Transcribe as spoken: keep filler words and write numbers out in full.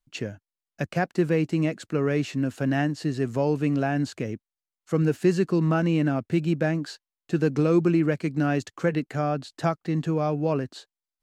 a captivating exploration of finance's evolving landscape, from the physical money in our piggy banks to the globally recognized credit cards tucked into our wallets.